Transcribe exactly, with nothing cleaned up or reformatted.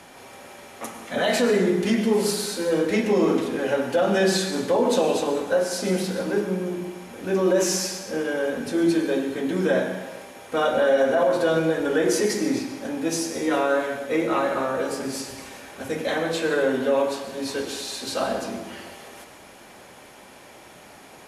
And actually, people's, uh, people have done this with boats also. That seems a little, little less uh, intuitive that you can do that. But uh, that was done in the late sixties, and this A I R S is, I think, Amateur Yacht Research Society.